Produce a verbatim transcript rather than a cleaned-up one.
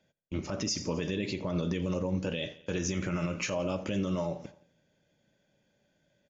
Infatti si può vedere che quando devono rompere per esempio una nocciola prendono